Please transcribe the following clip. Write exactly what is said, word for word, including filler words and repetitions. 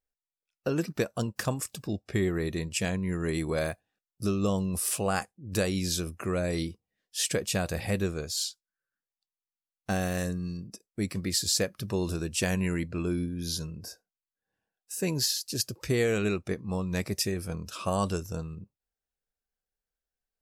a little bit uncomfortable period in January where the long, flat days of grey stretch out ahead of us, and we can be susceptible to the January blues, and things just appear a little bit more negative and harder than